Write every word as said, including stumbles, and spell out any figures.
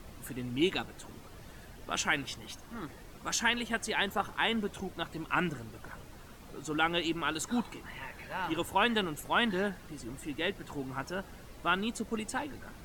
Für den Megabetrug? Wahrscheinlich nicht. Hm. Wahrscheinlich hat sie einfach einen Betrug nach dem anderen begangen. Solange eben alles gut ging. Ja, klar. Ihre Freundinnen und Freunde, die sie um viel Geld betrogen hatte, waren nie zur Polizei gegangen.